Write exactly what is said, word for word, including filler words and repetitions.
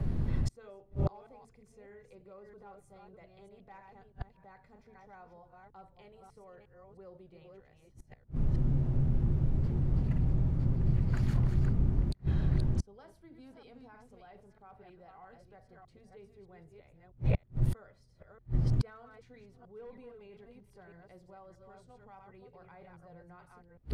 So, all things considered, it goes without saying that any back backcountry travel of any sort will be dangerous. So let's review the impacts to life and property that are expected Tuesday through Wednesday. First, downed trees will be a major concern, as well as personal property or items that are not